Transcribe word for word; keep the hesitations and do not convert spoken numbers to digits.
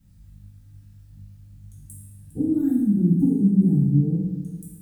Ụlọ anyị bụ nke iri abụọ.